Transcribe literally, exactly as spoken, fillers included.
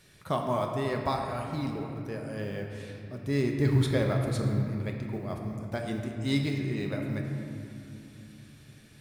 kommer, og det er bare helt lortet der. Øh, og det, det husker jeg i hvert fald som en, en rigtig god aften. Der endte ikke, i hvert fald med